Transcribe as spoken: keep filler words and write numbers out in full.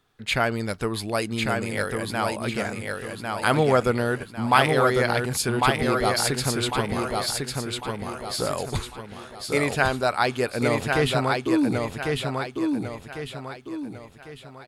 chiming that there was lightning chiming in the area. There was now again, the area. Now I'm a weather nerd. My area I consider to be about six hundred square miles. About six hundred square miles. So, so anytime that I get a notification, I get a notification, I get a notification, I get a notification, I get a notification.